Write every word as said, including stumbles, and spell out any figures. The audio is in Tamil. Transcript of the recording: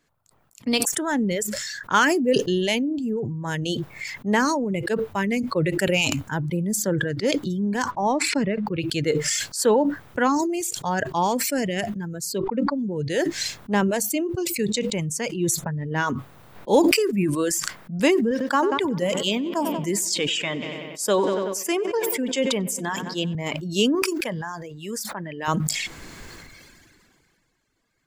Next one is I will lend you மணி. நான் உனக்கு பணம் கொடுக்குறேன் அப்படின்னு சொல்கிறது இங்கே ஆஃபரை குறிக்குது. ஸோ ப்ராமிஸ் ஆர் ஆஃபரை நம்ம சொ கொடுக்கும்போது நம்ம சிம்பிள் ஃபியூச்சர் டென்ஸை யூஸ் பண்ணலாம். Okay viewers, we will come to the end of this session. So simple future tense na enna, engengella adha use pannalam,